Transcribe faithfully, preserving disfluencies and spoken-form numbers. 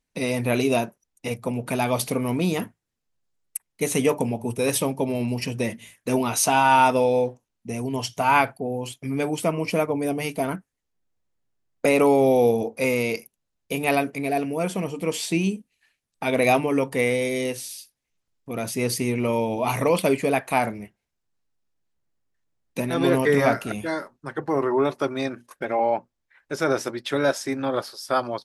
eh, en realidad, eh, como que la gastronomía, qué sé yo, como que ustedes son como muchos de, de un asado, de unos tacos. A mí me gusta mucho la comida mexicana, pero eh, en el, al- en el almuerzo nosotros sí agregamos lo que es, por así decirlo, arroz, habichuela, carne. Ah, Tenemos mira que nosotros a- aquí. acá, acá por lo regular también, pero esas las habichuelas sí no las usamos.